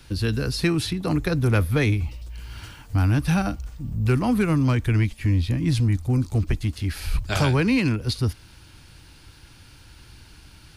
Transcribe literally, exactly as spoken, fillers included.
C'est aussi dans le cadre de la veille. معناتها de l'environnement économique tunisien يلزم يكون compétitif. قوانين الاستثمار